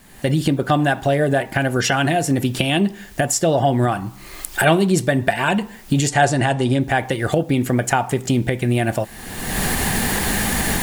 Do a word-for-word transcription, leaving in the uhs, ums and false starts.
that he can become that player that kind of Rashawn has. And if he can, that's still a home run. I don't think he's been bad. He just hasn't had the impact that you're hoping from a top fifteen pick in the N F L.